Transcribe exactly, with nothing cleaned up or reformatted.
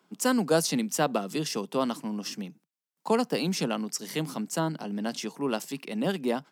חמצן הוא גז שנמצא באוויר שאותו אנחנו נושמים. כל התאים שלנו צריכים חמצן על מנת שיוכלו להפיק אנרגיה